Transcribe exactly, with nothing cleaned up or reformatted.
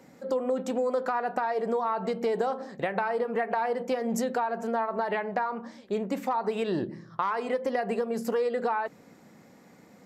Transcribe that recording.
തൊണ്ണൂറ്റി മൂന്ന് കാലത്തായിരുന്നു ആദ്യത്തേത്. രണ്ടായിരം രണ്ടായിരത്തി അഞ്ച് കാലത്ത് നടന്ന രണ്ടാം ഇന്തിഫാദയിൽ ആയിരത്തിലധികം ഇസ്രയേലുകാർ